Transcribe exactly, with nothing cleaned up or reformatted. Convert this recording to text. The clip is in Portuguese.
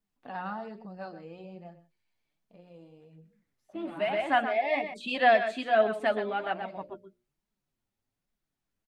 praia com a galera, é, sei lá. Conversa, né? Tira, tira o celular da mão para